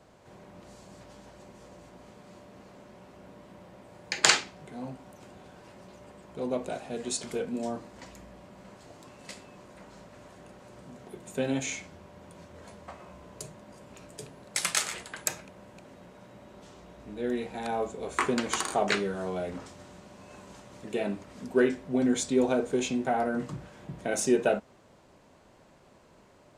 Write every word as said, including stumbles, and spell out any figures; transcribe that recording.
Go. Build up that head just a bit more. Whip finish. And there you have a finished caballero egg. Again, great winter steelhead fishing pattern. Kind of see that that